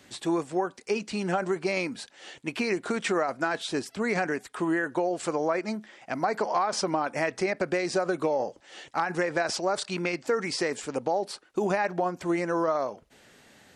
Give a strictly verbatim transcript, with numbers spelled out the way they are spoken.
to have worked eighteen hundred games. Nikita Kucherov notched his three hundredth career goal for the Lightning, and Michael Osamont had Tampa Bay's other goal. Andrei Vasilevsky made thirty saves for the Bolts, who had won three in a row.